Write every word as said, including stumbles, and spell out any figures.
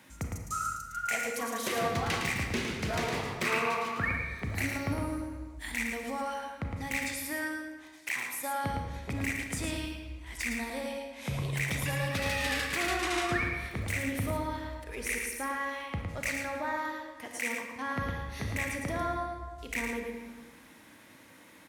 Every time I show up, go, go. I'm the moon, I'm the war. 너는 질 수 없어. 눈빛이 아직 나를 이렇게 썰어내. twenty-four, three sixty-five. 오직 너와 같이 하고파. 낮에도 이 밤을